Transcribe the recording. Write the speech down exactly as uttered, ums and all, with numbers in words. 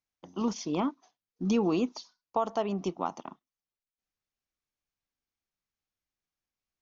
Lucía, díhuit, porta vint-i-quatre.